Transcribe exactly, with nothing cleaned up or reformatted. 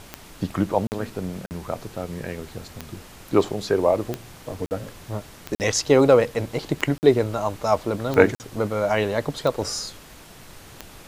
die club Anderlecht en, en hoe gaat het daar nu eigenlijk juist aan toe? Dus dat is voor ons zeer waardevol, waarvoor dank. Ja. De eerste keer ook dat wij een echte clublegende aan tafel hebben. Hè? Want we hebben Ariel Jacobs gehad als